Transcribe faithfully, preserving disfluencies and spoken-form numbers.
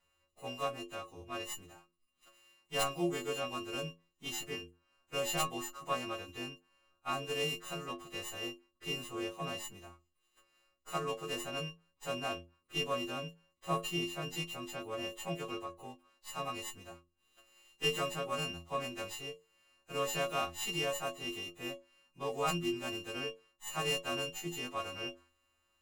공감했다고 말했습니다. 양국 외교장관들은 이십일 러시아 모스크바에 마련된 안드레이 카를로프 대사의 빈소에 헌화했습니다. 카를로프 대사는 전날 비번이던 터키 현지 경찰관의 총격을 받고 사망했습니다. 이 경찰관은 범행 당시 러시아가 시리아 사태에 개입해 무고한 민간인들을 살해했다는 취지의 발언을